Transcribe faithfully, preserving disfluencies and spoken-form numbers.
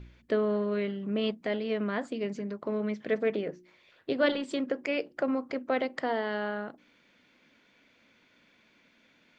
el metal y demás siguen siendo como mis preferidos. Igual y siento que como que para cada